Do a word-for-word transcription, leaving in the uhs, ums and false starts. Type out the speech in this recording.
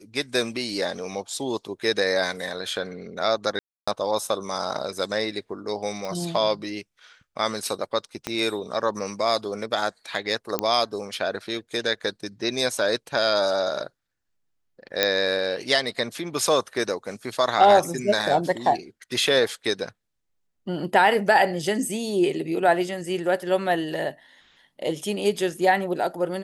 جدا بيه يعني، ومبسوط وكده يعني، علشان اقدر اتواصل مع زمايلي كلهم مم. واصحابي، واعمل صداقات كتير، ونقرب من بعض، ونبعت حاجات لبعض ومش عارف ايه وكده. كانت الدنيا ساعتها آه، يعني كان في انبساط كده، وكان في فرحة، اه حاسس بالظبط انها عندك حق. في اكتشاف كده. مم. انت عارف بقى ان جين زي اللي بيقولوا عليه جين زي دلوقتي اللي هم التين ايجرز يعني والاكبر